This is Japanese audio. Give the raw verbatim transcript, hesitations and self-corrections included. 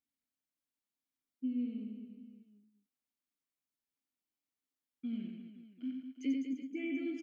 うん。うん。あ、じゃ、自治体同士